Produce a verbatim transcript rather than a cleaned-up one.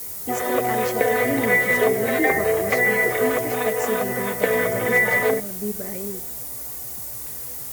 Istri Aisyah ini justru lebih fokus untuk introspeksi diri dan menjadi sosok yang lebih baik.